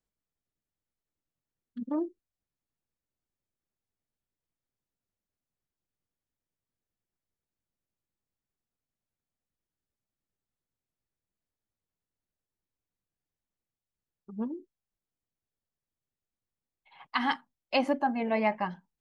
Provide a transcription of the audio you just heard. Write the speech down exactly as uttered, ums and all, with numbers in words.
Ujú. Ujú. Ajá, eso también lo hay acá.